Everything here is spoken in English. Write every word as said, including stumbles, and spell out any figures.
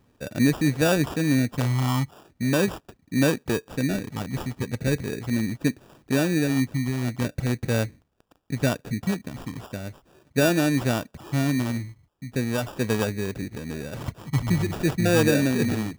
And this is very similar to how most notebooks are made. Like, this is the paper. I mean, it's, the only way you can really get paper is that complete that sort of stuff. Then only that Herman, the rest of the regular people in the rest. It's just no element.